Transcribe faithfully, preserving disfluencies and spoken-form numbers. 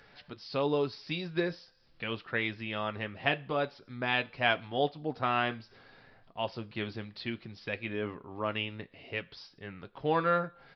But Solo sees this, goes crazy on him, headbutts Madcap multiple times, also gives him two consecutive running hips in the corner.